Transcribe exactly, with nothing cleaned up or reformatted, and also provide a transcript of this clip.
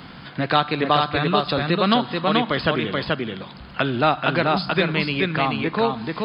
ने कहा कि लिबास पहन लो, चलते बनो और पैसा भी पैसा भी ले लो। अल्लाह अगर उस दिन मैंने ये काम देखो देखो